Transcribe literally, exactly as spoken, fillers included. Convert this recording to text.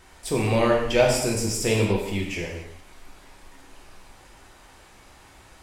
to a more just and sustainable future.